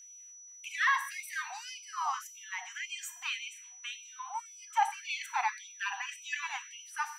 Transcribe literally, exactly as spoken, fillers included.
Gracias, amigos. Con la ayuda de ustedes, tengo muchas ideas para contar la historia del Club Safari.